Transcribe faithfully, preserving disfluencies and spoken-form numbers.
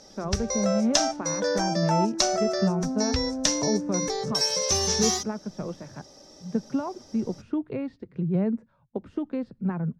Zo dat je heel vaak daarmee de klanten overschat. Dus laat ik het zo zeggen. De klant die op zoek is, de cliënt, op zoek is naar een